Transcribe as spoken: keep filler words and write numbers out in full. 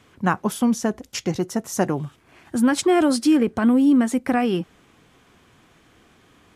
na osm set čtyřicet sedm. Značné rozdíly panují mezi kraji.